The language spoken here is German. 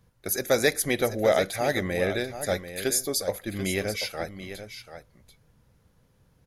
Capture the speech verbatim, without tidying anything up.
Das etwa sechs Meter hohe Altargemälde zeigt Christus auf dem Meere schreitend.